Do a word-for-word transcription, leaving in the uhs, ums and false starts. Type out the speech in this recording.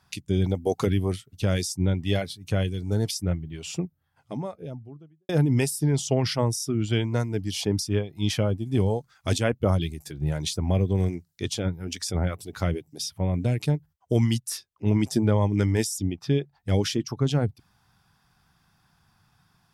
kitlelerine Boca River hikayesinden, diğer hikayelerinden hepsinden biliyorsun. Ama yani burada bir de hani Messi'nin son şansı üzerinden de bir şemsiye inşa edildi. O acayip bir hale getirdi. Yani işte Maradona'nın geçen önceki sene hayatını kaybetmesi falan derken o mit, o mitin devamında Messi miti, ya o şey çok acayipti.